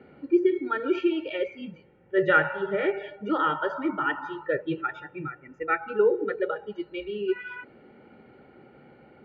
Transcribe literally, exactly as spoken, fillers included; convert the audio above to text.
क्योंकि सिर्फ मनुष्य एक ऐसी प्रजाति है जो आपस में बातचीत करती है भाषा के माध्यम से। बाकी लोग मतलब बाकी जितने भी